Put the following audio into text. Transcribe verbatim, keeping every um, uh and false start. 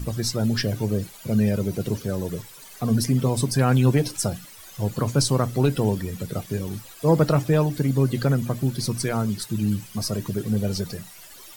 proti svému šéfovi, premiérovi Petru Fialovi. Ano, myslím toho sociálního vědce, toho profesora politologie Petra Fialu. Toho Petra Fialu, který byl děkanem Fakulty sociálních studií Masarykovy univerzity.